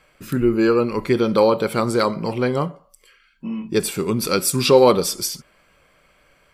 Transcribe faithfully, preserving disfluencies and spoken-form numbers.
Gefühle wären, okay, dann dauert der Fernsehabend noch länger. Hm. Jetzt für uns als Zuschauer, das ist